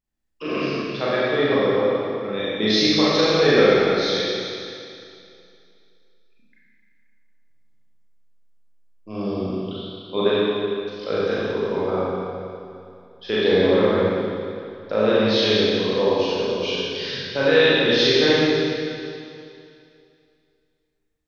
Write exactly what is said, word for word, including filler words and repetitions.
তাহলে তো হবে বলো, মানে বেশি খরচা তো হয়ে যাবে না নিশ্চয়ই? হুম। ওদের তাদের তো করবো, হ্যাঁ। সেটাই আমারও তাই মনে হয়। তাদের নিশ্চয়ই হেল্প করবো, অবশ্যই অবশ্যই। তাহলে সেখান